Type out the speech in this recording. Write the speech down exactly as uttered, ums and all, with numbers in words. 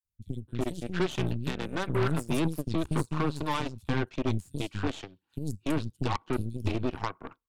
Pediatrician and a member of the Institute for Personalized Therapeutic Nutrition. Here's Doctor David Harper.